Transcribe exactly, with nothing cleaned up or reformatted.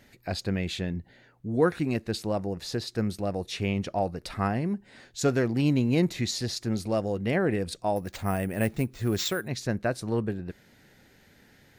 estimation working at this level of systems level change all the time. So they're leaning into systems level narratives all the time. And I think to a certain extent, that's a little bit of the